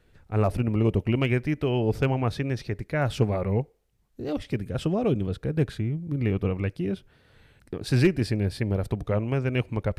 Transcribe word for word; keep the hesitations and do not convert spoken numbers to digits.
αλαφρύνουμε λίγο το κλίμα, γιατί το θέμα μας είναι σχετικά σοβαρό. Ε, όχι σχετικά, σοβαρό είναι βασικά. Εντάξει, μην λέω τώρα βλακίες. Συζήτηση είναι σήμερα αυτό που κάνουμε. Δεν έχουμε